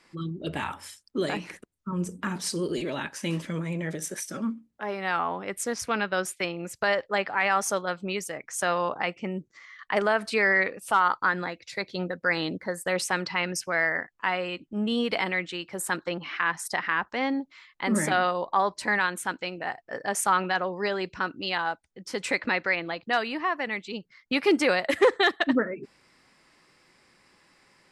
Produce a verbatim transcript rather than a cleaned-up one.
love a bath. Like, I, sounds absolutely relaxing for my nervous system. I know. It's just one of those things. But like, I also love music. So I can, I loved your thought on like tricking the brain, because there's sometimes where I need energy because something has to happen. And right. so I'll turn on something that a song that'll really pump me up to trick my brain. Like, no, you have energy. You can do it. Right.